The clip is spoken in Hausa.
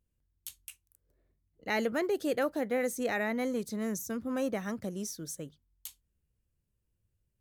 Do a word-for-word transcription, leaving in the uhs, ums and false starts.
Ɗaliban da ke ɗaukar darasi a ranar Litinin sun fi mai da hankali sosai.